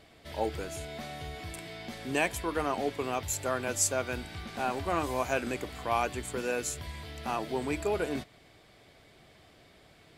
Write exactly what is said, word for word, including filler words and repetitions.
Opus. Next, we're going to open up StarNet seven. Uh, we're going to go ahead and make a project for this. Uh, when we go to